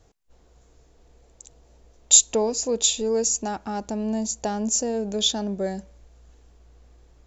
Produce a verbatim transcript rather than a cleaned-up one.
что случилось на атомной станции в душанбе